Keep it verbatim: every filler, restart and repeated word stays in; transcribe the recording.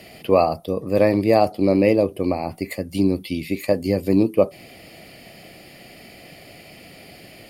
effettuato, verrà inviata una mail automatica di notifica di avvenuto